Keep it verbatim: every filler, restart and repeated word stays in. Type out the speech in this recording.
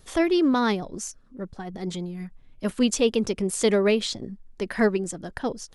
Thirty miles, replied the engineer, if we take into consideration the curvings of the coast.